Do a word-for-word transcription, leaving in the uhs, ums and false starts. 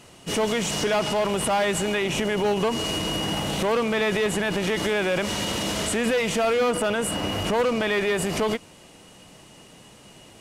Çok İş platformu sayesinde işimi buldum. Çorum Belediyesi'ne teşekkür ederim. Siz de iş arıyorsanız Çorum Belediyesi Çok İş